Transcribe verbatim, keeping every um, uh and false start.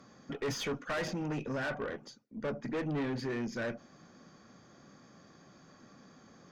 is surprisingly elaborate, but the good news is I've